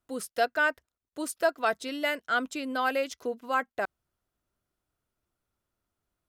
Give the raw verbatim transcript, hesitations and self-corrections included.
पुस्तकांत पुस्तक वाचिल्ल्यान आमची नॉलेज खूब वाडटा.